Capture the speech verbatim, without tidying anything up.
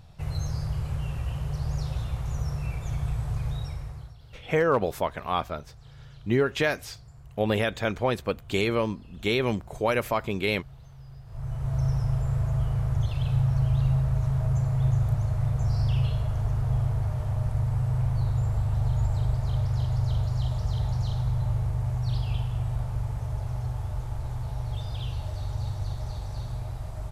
Terrible fucking offense. New York Jets only had ten points, but gave them gave them quite a fucking game.